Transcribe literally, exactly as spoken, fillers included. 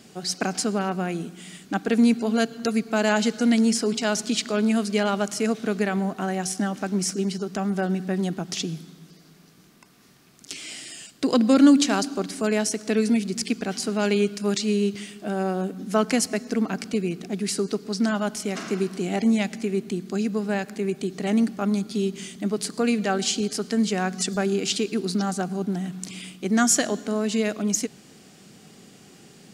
zpracovávají. Na první pohled to vypadá, že to není součástí školního vzdělávacího programu, ale já si naopak myslím, že to tam velmi pevně patří. Tu odbornou část portfolia, se kterou jsme vždycky pracovali, tvoří uh, velké spektrum aktivit, ať už jsou to poznávací aktivity, herní aktivity, pohybové aktivity, trénink paměti nebo cokoliv další, co ten žák třeba ještě i uzná za vhodné. Jedná se o to, že oni si